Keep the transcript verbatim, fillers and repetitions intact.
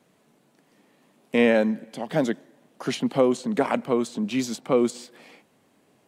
And it's all kinds of Christian posts and God posts and Jesus posts.